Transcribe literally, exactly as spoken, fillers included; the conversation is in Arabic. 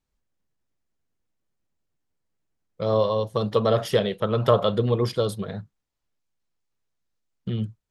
اه اه، فانت مالكش يعني، فاللي انت هتقدمه ملوش لازمه يعني. مم.